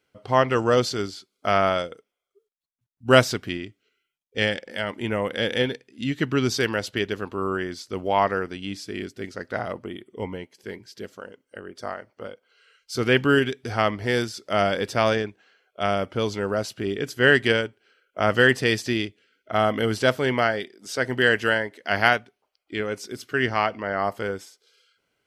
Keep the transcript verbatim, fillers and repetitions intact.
Ponderosa's uh, recipe, and um, you know, and, and you could brew the same recipe at different breweries. The water, the yeast they use, things like that will be will make things different every time. But so they brewed um, his uh, Italian uh, Pilsner recipe. It's very good, uh, very tasty. Um, it was definitely my second beer I drank. I had, you know, it's it's pretty hot in my office.